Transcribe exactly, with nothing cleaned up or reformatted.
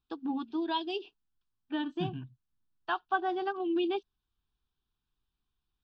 तो बहुत दूर आ गई घर से। तब पता चला मम्मी ने